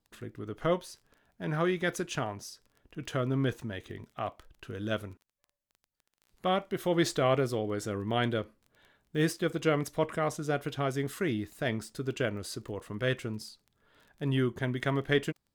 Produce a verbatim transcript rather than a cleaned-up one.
conflict with the popes, and how he gets a chance to turn the myth-making up to eleven. But before we start, as always, a reminder. The History of the Germans podcast is advertising free thanks to the generous support from patrons. And you can become a patron